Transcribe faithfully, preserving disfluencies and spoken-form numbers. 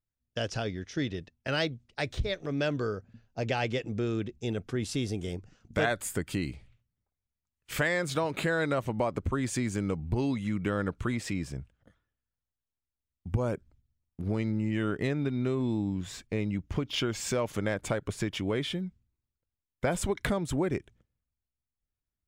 that's how you're treated. And I, I can't remember a guy getting booed in a preseason game. That's the key. Fans don't care enough about the preseason to boo you during the preseason. But when you're in the news and you put yourself in that type of situation, that's what comes with it.